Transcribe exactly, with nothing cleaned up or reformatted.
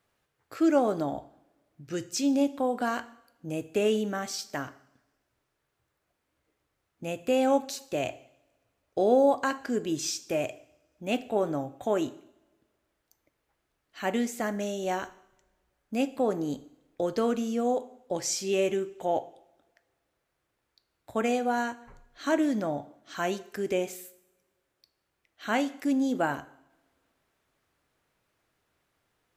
黒のぶち猫が寝ていました。寝て起きて大あくびして猫の恋。春雨や猫に踊りを教える子。これは春の俳句です。俳句には